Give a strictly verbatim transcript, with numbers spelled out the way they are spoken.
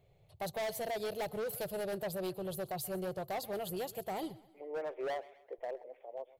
Pascual Serrayer La Cruz, jefe de ventas de vehículos de ocasión de Autocars. Buenos días, ¿qué tal? Muy buenos días, ¿qué tal? ¿Cómo estamos?